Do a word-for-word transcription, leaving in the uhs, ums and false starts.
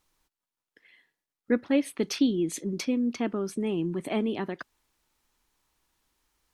Replace the T's in Tim Tebow's name with any other